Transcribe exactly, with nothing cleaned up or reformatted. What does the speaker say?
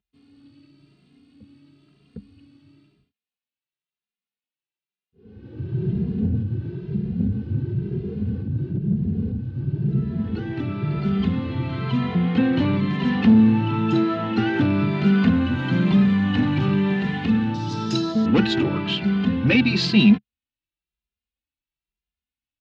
Wood storks may be seen